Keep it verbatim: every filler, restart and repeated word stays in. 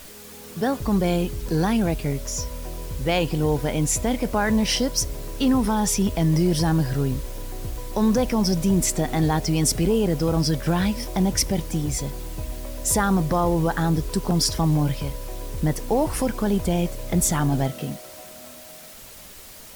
Welkom bij Line Records. Wij geloven in sterke partnerships, innovatie en duurzame groei. Ontdek onze diensten en laat u inspireren door onze drive en expertise. Samen bouwen we aan de toekomst van morgen, met oog voor kwaliteit en samenwerking.